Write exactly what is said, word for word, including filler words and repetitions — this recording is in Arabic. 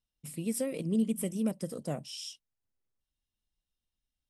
الفريزر الميني بيتزا دي ما بتتقطعش.